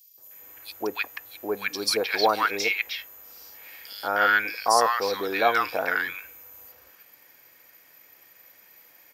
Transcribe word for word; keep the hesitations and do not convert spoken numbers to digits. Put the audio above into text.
with with, with just one H, and also the long time.